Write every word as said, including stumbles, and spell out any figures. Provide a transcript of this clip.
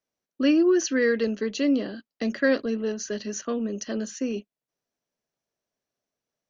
Lee was reared in Virginia and currently lives at his home in Tennessee.